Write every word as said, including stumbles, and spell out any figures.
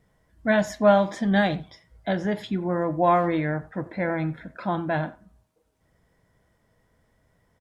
Rest well tonight, as if you were a warrior preparing for combat.